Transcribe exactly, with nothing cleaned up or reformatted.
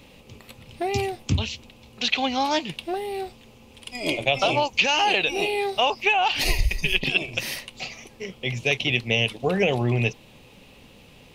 What's, what is going on? Oh god! Oh god! Executive manager, we're gonna ruin this.